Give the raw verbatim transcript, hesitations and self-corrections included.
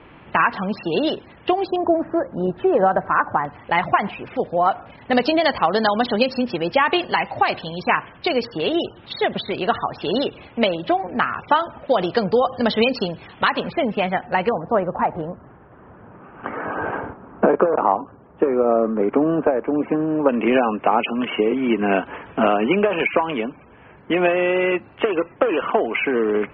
达成协议，中兴公司以巨额的罚款来换取复活。那么今天的讨论呢，我们首先请几位嘉宾来快评一下这个协议是不是一个好协议，美中哪方获利更多？那么首先请马鼎盛先生来给我们做一个快评。哎，各位好。这个美中在中兴问题上达成协议呢，呃，应该是双赢，因为这个背后是